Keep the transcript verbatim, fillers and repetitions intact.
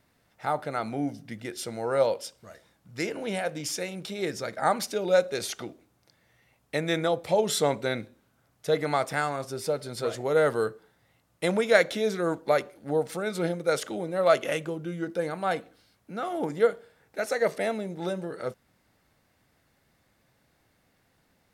How can I move to get somewhere else? Right. Then we have these same kids, like I'm still at this school. And then they'll post something, taking my talents to such and such, right. whatever. And we got kids that are like, we're friends with him at that school, and they're like, hey, go do your thing. I'm like, no, you're that's like a family member.